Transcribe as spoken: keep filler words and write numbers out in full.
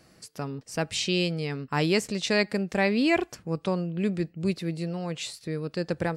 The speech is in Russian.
там, с общением. А если человек интроверт, вот он любит быть в одиночестве, вот это прям